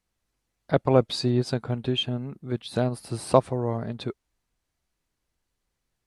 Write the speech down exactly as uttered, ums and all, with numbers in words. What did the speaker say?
Epilepsy is a condition which sends the sufferer into